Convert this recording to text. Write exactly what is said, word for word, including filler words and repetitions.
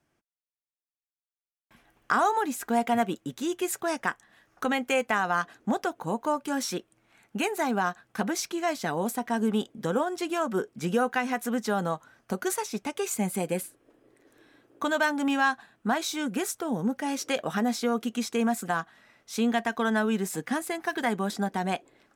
青森健やかナビ生き生き健やか、コメンテーターは元高校教師、現在は株式会社大阪組ドローン事業部事業開発部長の徳指武先生です。この番組は毎週ゲストをお迎えしてお話をお聞きしていますが、新型コロナウイルス感染拡大防止のため